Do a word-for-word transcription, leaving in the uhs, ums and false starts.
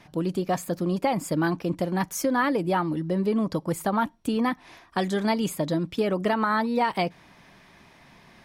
politica statunitense ma anche internazionale. Diamo il benvenuto questa mattina al giornalista Giampiero Gramaglia.